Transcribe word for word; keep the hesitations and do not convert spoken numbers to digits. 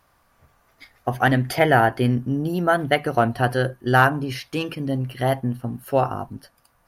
Auf einem Teller, den niemand weggeräumt hatte, lagen die stinkenden Gräten vom Vorabend.